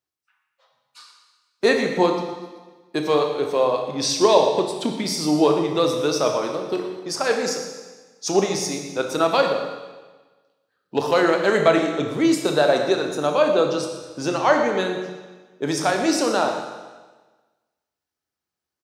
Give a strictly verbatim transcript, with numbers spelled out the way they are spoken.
If you put, if a if a Yisrael puts two pieces of wood, he does this avodah, he's chayav isa. So what do you see? That's an avodah. L'chayra, everybody agrees to that idea that it's an avodah. Just there's an argument if he's chayav isa or not.